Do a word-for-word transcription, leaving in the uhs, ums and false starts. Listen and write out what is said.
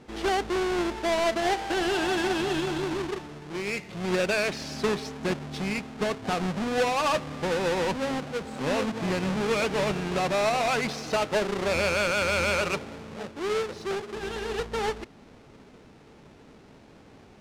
che tu poter, ricchi adesso este chico tan guapo, con quien luego la vais a correr.